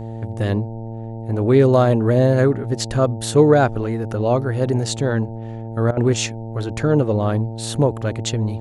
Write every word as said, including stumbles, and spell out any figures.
Then, and the whale line ran out of its tub so rapidly that the loggerhead in the stern, around which was a turn of the line, smoked like a chimney.